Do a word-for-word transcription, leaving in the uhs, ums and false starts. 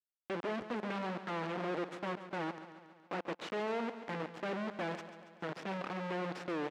The blessed melancholy made itself felt, like a chill and a sudden gust from some unknown sea.